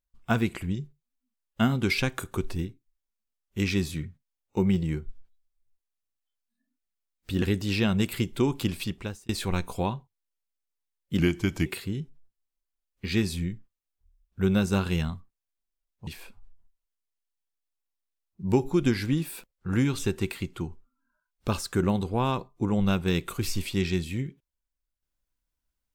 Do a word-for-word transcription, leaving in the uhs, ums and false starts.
Avec lui, un de chaque côté, et Jésus au milieu. Puis il rédigeait un écriteau qu'il fit placer sur la croix. Il était écrit « Jésus, le Nazaréen, juif ». Beaucoup de Juifs lurent cet écriteau, parce que l'endroit où l'on avait crucifié Jésus